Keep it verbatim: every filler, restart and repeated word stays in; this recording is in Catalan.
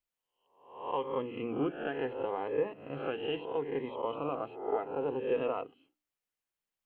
El contingut d'aquesta base es regeix pel que disposa la base quarta de les generals.